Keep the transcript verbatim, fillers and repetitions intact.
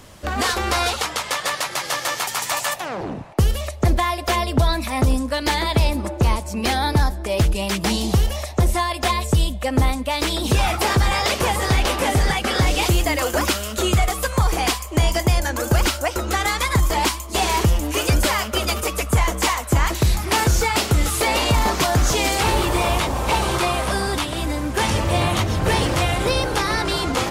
난 빨리빨리 원하는 걸 말해 못 가지면 어땠겠니 망설이 다시 시간만 가니 Yeah 다 말할래 cause I like it cause I like it like it 기다려 왜 기다렸어 뭐해 내가 내 맘을 왜 왜 말하면 안 돼 Yeah 그냥 차 그냥 착착착착착 Not shy to say I want you Hey there hey there 우리는 great pair great pair 네 맘이